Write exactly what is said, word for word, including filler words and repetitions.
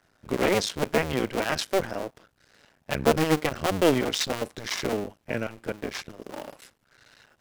grace within you to ask for help, and whether you can humble yourself to show an unconditional love.